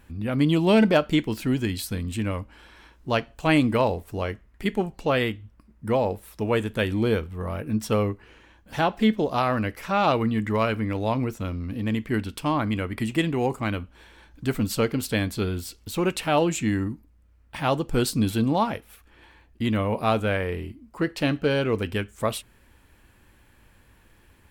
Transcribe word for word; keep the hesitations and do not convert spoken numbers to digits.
I mean, you learn about people through these things, you know, like playing golf. Like, people play golf the way that they live, right? And so how people are in a car when you're driving along with them in any periods of time, you know, because you get into all kind of different circumstances, sort of tells you how the person is in life. You know, are they quick-tempered, or they get frustrated?